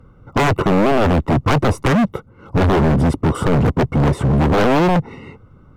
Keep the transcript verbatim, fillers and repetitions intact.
Entre une minorité protestante, environ dix pour cent de la population d'Israël,